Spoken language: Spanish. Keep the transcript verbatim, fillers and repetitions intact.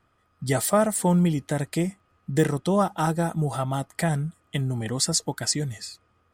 Jafar fue un militar que derrotó a Aga Muhammad Khan en numerosas ocasiones.